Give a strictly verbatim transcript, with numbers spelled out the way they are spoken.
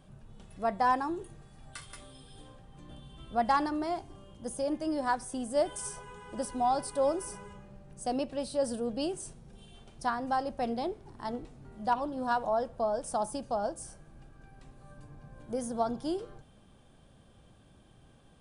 Vaddanam. Vaddanam mein the same thing, you have Caesars with the small stones, semi-precious rubies, Chandbali pendant, and down you have all pearls, saucy pearls. This is Vanki.